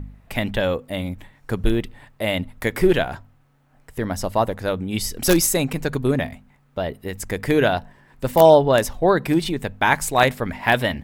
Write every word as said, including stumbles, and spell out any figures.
Kento and Kabud and Kakuta. I threw myself out there because I'm used. I'm so used to saying Kento Kabune, but it's Kakuta. The fall was Horiguchi with a backslide from heaven.